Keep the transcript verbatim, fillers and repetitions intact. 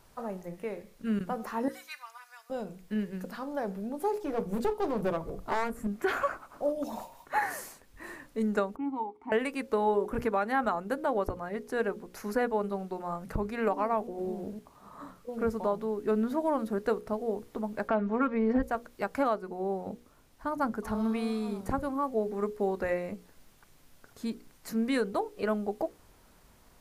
하나 있는 게, 응. 난 달리기만 하면은 응, 응. 그 다음날 몸살기가 무조건 오더라고. 아 진짜? 오. 인정. 그래서 달리기도 그렇게 많이 하면 안 된다고 하잖아. 일주일에 뭐 두세 번 정도만 격일로 하라고. 음, 그래서 나도 연속으로는 절대 못하고, 또 막 약간 무릎이 살짝 약해가지고 항상 그 장비 아. 착용하고 무릎 보호대, 기, 준비 운동? 이런 거 꼭